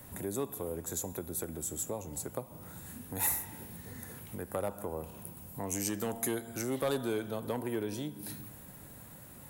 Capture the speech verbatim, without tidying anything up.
que les autres, à l'exception peut-être de celle de ce soir, je ne sais pas. Mais on n'est pas là pour en juger. Donc, euh, je vais vous parler d'embryologie.